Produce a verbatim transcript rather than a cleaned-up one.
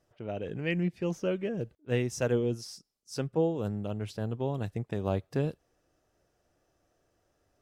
about it, and it made me feel so good. They said it was simple and understandable, and I think they liked it.